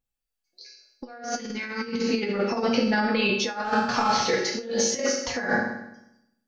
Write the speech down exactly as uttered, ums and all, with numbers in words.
Larson narrowly defeated Republican nominee John Koster to win a sixth term.